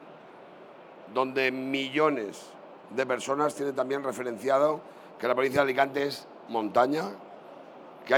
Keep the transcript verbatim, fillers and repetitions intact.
donde millones de personas tienen también referenciado que la provincia de Alicante es montaña,